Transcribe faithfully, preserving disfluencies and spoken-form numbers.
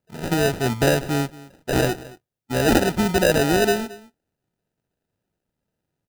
doing some buses. And like, now these are the people that are winning.